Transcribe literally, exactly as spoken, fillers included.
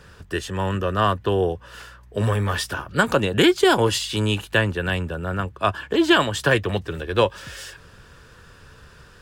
ってしまうんだなと思いました。なんかね、レジャーをしに行きたいんじゃないんだな。なんか、あ、レジャーもしたいと思ってるんだけど、